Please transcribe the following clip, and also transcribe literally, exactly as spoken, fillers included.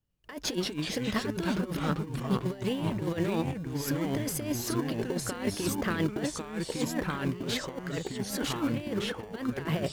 अचि श्रद्धा सूत्र से सु के उकार के स्थान पर स्थान होकर सुषुम्ने रूप बनता है।